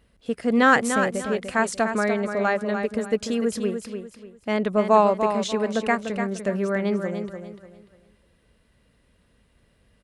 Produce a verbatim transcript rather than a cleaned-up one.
He could not say that he had cast off Marya Nikolaevna because the tea was weak, and above all because she would look after him as though he were an invalid.